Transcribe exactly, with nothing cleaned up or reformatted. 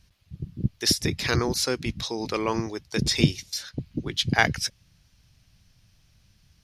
The stick can also be pulled along with the teeth, which act